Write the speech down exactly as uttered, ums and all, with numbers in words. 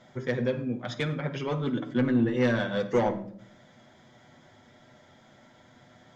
فيها دم، عشان كده ما بحبش برضه الافلام اللي هي رعب.